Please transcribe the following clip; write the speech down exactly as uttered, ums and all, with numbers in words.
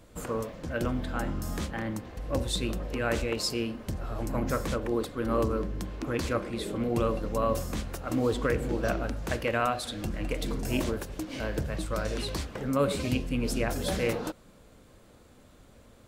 for a long time, and obviously the I J C, Hong Kong Jockey Club, always bring over great jockeys from all over the world. I'm always grateful that I, I get asked and, and get to compete with uh, the best riders. The most unique thing is the atmosphere.